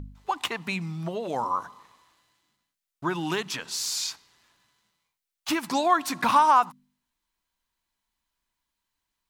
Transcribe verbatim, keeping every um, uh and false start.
What could be more religious? Give glory to God.